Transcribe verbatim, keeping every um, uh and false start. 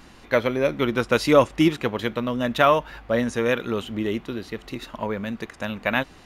Casualidad que ahorita está Sea of Thieves, que por cierto ando enganchado. Váyanse a ver los videitos de Sea of Thieves, obviamente, que está en el canal.